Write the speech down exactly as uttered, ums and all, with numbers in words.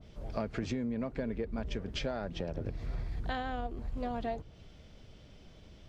I presume you're not going to get much of a charge out of it? Um, no, I don't.